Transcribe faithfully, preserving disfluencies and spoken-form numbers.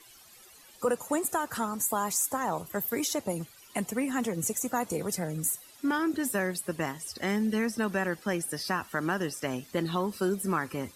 Go to quince.com slash style for free shipping and three sixty-five day returns. Mom deserves the best, and there's no better place to shop for Mother's Day than Whole Foods Market.